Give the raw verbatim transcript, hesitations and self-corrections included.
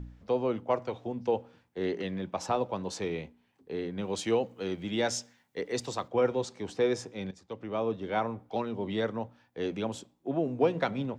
Todo el cuarto junto eh, en el pasado, cuando se eh, negoció, eh, dirías, eh, estos acuerdos que ustedes en el sector privado llegaron con el gobierno, eh, digamos, hubo un buen camino